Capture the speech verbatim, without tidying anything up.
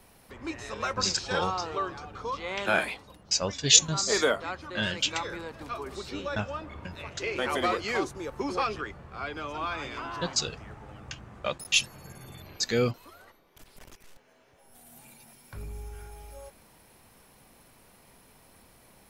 Meet celebrity chefs, learn to cook. Hi. Selfishness. Hey there. And would you like one? Hey, how about you? Who's hungry? I know I am. That's it. About the mission. Let's go.